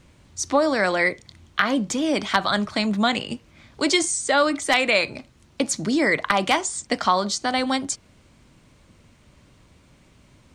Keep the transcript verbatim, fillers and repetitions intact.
Spoiler alert, I did have unclaimed money, which is so exciting. It's weird. I guess the college that I went to